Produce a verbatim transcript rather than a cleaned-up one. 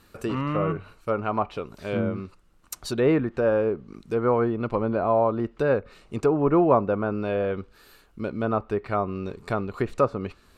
mm. för, för den här matchen. Mm. Um, så det är ju lite, det vi var inne på, men ja, lite, inte oroande, men, uh, men att det kan, kan skifta så mycket.